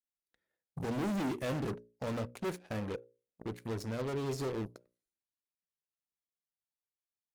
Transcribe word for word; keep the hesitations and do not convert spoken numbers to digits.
The movie ended on a cliffhanger which was never resolved.